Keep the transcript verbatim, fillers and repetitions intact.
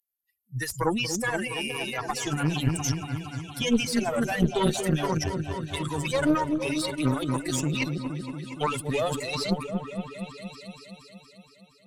Desprovista de apasionamientos. ¿Quién dice la verdad en todo este meollo? ¿El gobierno, que dice que no hay por qué subir? ¿O los privados que dicen